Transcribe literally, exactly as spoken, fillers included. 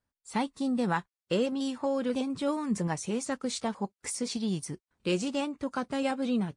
最近では、エイミー・ホールデン・ジョーンズが制作したフォックスシリーズ、レジデント型破りな